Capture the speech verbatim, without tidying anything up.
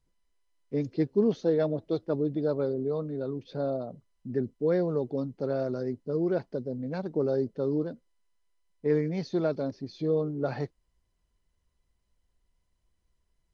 en que cruza, digamos, toda esta política de rebelión y la lucha del pueblo contra la dictadura hasta terminar con la dictadura, el inicio de la transición, las